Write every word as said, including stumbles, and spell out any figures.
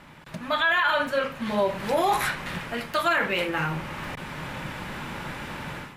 Makara amdol kumobuk, al-tugar belaw.